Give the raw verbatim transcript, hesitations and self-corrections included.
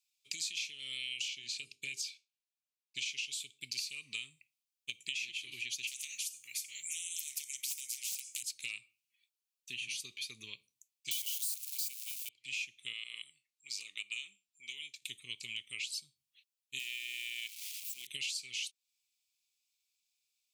тысяча шестьдесят пять, тысяча шестьсот пятьдесят, да, подписчиков. Ты учишься считать, что происходит? Ну, тут написано один шестьдесят пять тысяч. тысяча шестьсот пятьдесят два. тысяча шестьсот пятьдесят два подписчика за год, да? Довольно-таки круто, мне кажется. И мне кажется, что